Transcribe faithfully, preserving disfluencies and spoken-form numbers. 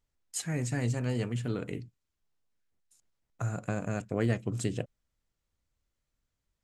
ใช่ใช่ใช่นะยังไม่เฉลยอ่าอ่าอ่าแต่ว่าอยากรู้จริง